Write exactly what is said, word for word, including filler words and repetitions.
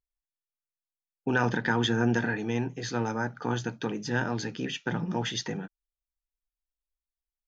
Una altra causa d'endarreriment és l'elevat cost d'actualitzar els equips per al nou sistema.